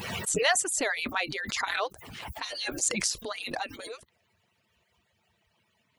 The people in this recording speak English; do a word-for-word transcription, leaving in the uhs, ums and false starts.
It's necessary, my dear child, Adams explained, unmoved.